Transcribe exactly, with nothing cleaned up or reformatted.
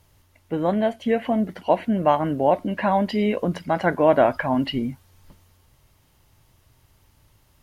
Besonders hiervon betroffen waren Wharton County und Matagorda County.